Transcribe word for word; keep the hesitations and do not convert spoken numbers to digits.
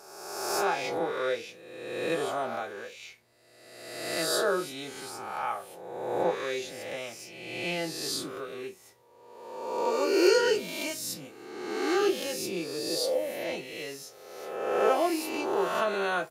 Science Corporation is run by the rich and serves the interests of the powerful. Corporations, banks, and the super elite. What really gets me, really gets me with this whole thing is that all these people are coming out